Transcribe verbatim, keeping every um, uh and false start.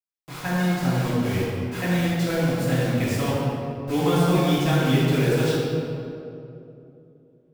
하는 장로교회 한혜철 목사님께서 로마서 이 장 일 절에서